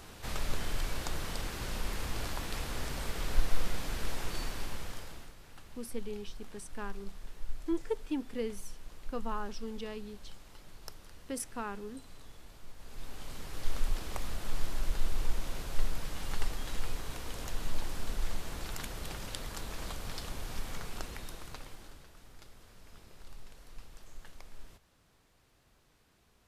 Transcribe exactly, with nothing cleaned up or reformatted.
Puse liniștit pescarul. În cât timp crezi că va ajunge aici? Pescarul